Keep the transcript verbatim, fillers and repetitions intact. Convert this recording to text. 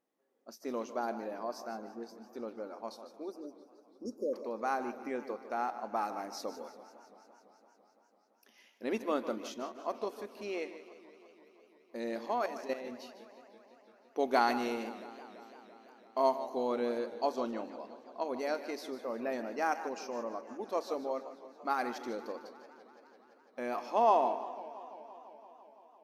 az tilos bármire használni, tilos belőle hasznot húzni. Mikortól válik tiltottá a bálványszobor? De mit mondtam is? Na, attól függ ki, ha ez egy pogányé, akkor azon nyomva. Ahogy elkészült, ahogy lejön a gyártósorról a Buddha szobor, már is tiltott. Ha